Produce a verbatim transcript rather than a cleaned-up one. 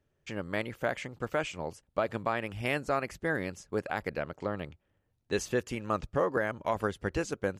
of manufacturing professionals by combining hands-on experience with academic learning. This fifteen-month program offers participants